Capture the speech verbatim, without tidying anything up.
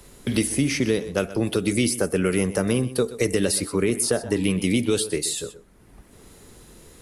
più difficile dal punto di vista dell'orientamento e della sicurezza dell'individuo stesso.